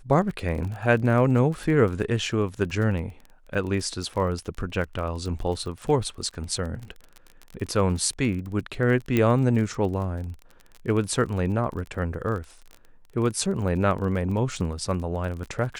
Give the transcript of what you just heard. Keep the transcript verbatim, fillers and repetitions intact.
Barbicane had now no fear of the issue of the journey, at least as far as the projectile's impulsive force was concerned. Its own speed would carry it beyond the neutral line. It would certainly not return to Earth. It would certainly not remain motionless on the line of attraction.